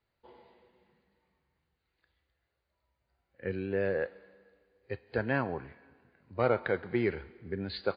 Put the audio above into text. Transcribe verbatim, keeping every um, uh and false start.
التناول بركة كبيرة بنستقبل